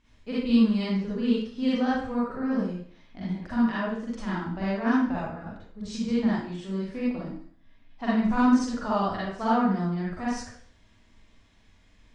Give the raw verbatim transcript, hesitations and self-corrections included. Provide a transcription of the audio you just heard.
It being the end of the week, he had left work early and had come out of the town by a roundabout route, which he did not usually frequent, having promised to call at a flour mill near Crescent.